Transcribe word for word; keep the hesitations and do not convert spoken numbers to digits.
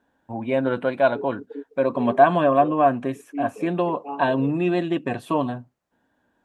huyendo de todo el caracol. Pero como estábamos hablando antes, haciendo a un nivel de persona,